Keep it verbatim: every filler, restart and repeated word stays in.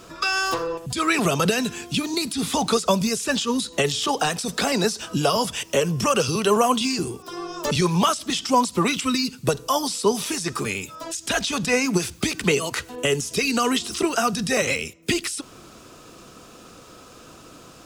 During Ramadan, you need to focus on the essentials and show acts of kindness, love, and brotherhood around you. You must be strong spiritually, but also physically. Start your day with Peak Milk and stay nourished throughout the day. Peak